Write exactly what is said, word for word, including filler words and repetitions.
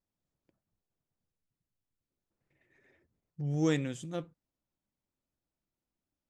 Bueno, es una